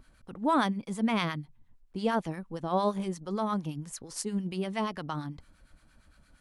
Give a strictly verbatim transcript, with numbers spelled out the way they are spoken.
but one is a man. The other, with all his belongings, will soon be a vagabond.